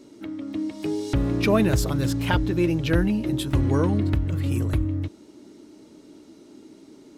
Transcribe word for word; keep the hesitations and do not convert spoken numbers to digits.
Join us on this captivating journey into the world of healing.